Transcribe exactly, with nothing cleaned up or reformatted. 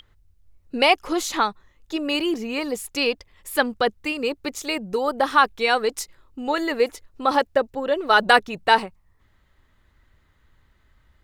ਮੈਂ ਖੁਸ਼ ਹਾਂ ਕੀ ਮੇਰੀ ਰੀਅਲ ਅਸਟੇਟ ਸੰਪੱਤੀ ਨੇ ਪਿਛਲੇ ਦੋ ਦਹਾਕੀਆਂ ਵਿੱਚ ਮੁੱਲ ਵਿੱਚ ਮਹੱਤਵਪੂਰਨ ਵਾਧਾ ਕੀਤਾ ਹੈ।